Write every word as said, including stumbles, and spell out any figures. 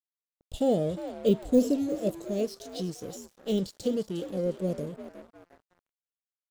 Paul, a prisoner of Christ Jesus, and Timothy our brother,